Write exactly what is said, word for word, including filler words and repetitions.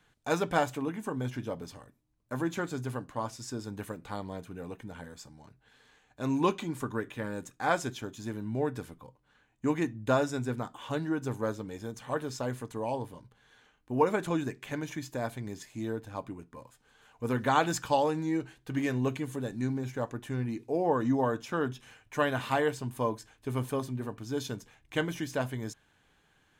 As a pastor, looking for a ministry job is hard. Every church has different processes and different timelines when they're looking to hire someone. And looking for great candidates as a church is even more difficult. You'll get dozens, if not hundreds of resumes, and it's hard to cipher through all of them. But what if I told you that Chemistry Staffing is here to help you with both? Whether God is calling you to begin looking for that new ministry opportunity, or you are a church trying to hire some folks to fulfill some different positions, Chemistry Staffing is.